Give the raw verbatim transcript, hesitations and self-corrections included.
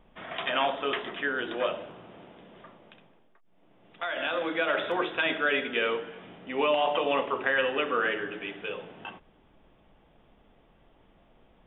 and also secure as well. All right, now that we've got our source tank ready to go, you will also want to prepare the liberator to be filled.